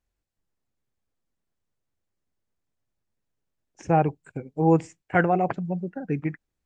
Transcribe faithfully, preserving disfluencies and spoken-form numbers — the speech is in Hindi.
शाहरुख, वो थर्ड वाला ऑप्शन कौन सा था, रिपीट?